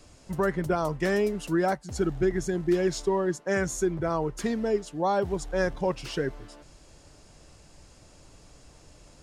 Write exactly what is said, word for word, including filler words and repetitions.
Breaking down games, reacting to the biggest N B A stories, and sitting down with teammates, rivals, and culture shapers.